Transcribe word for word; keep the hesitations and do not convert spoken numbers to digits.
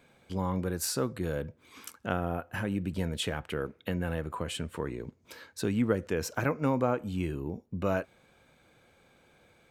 long, but it's so good uh, how you begin the chapter. And then I have a question for you. So you write this: I don't know about you, but